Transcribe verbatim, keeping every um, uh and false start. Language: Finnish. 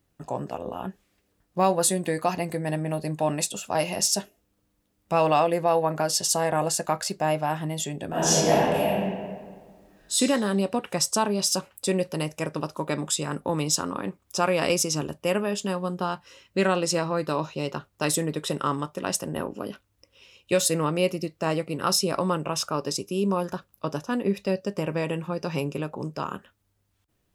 kontollaan. Vauva syntyi kahdenkymmenen minuutin ponnistusvaiheessa. Paula oli vauvan kanssa sairaalassa kaksi päivää hänen syntymänsä jälkeen. Sydänääniä podcast-sarjassa synnyttäneet kertovat kokemuksiaan omin sanoin. Sarja ei sisällä terveysneuvontaa, virallisia hoito-ohjeita tai synnytyksen ammattilaisten neuvoja. Jos sinua mietityttää jokin asia oman raskautesi tiimoilta, otathan yhteyttä terveydenhoitohenkilökuntaan.